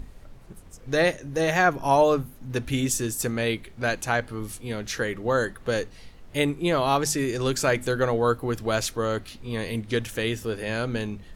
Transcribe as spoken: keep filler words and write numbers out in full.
they they have all of the pieces to make that type of, you know, trade work. But and you know, obviously it looks like they're going to work with Westbrook, you know, in good faith with him, and